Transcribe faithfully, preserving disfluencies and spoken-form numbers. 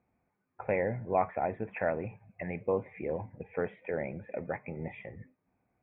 Claire locks eyes with Charlie, and they both feel the first stirrings of recognition.